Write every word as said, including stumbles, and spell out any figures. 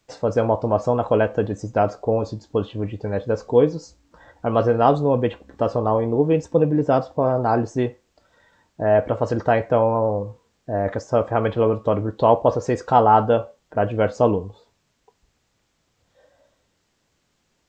fazer uma automação na coleta desses dados com esse dispositivo de internet das coisas, armazenados no ambiente computacional em nuvem e disponibilizados para análise, é, para facilitar então é, que essa ferramenta de laboratório virtual possa ser escalada para diversos alunos.